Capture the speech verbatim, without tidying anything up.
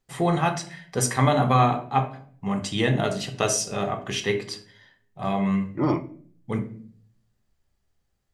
Mikrofon hat. Das kann man aber abmontieren. Also ich habe das äh, abgesteckt. Ähm, Ja. und